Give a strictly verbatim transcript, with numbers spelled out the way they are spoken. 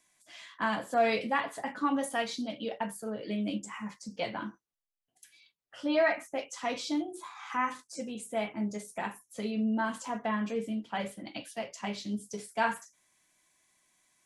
Uh, so that's a conversation that you absolutely need to have together. Clear expectations have to be set and discussed. So you must have boundaries in place and expectations discussed.